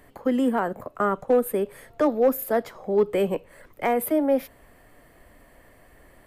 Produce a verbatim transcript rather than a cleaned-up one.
खुली आंखों से तो वो सच होते हैं। ऐसे में